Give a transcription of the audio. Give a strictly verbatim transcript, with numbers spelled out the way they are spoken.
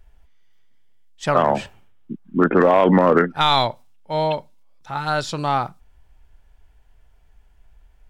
sjálfur. Já, við erum almaðurinn. Já, og það er svona